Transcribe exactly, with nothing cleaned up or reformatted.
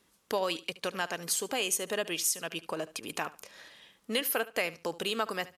Poi è tornata nel suo paese per aprirsi una piccola attività. Nel frattempo, prima come